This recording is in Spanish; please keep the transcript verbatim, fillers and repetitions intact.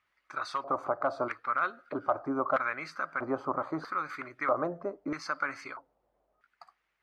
Tras otro fracaso electoral, el partido cardenista perdió su registro definitivamente y desapareció.